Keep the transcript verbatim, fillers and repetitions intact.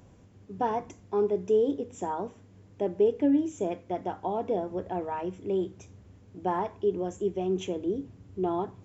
But on the day itself, the bakery said that the order would arrive late, but it was eventually not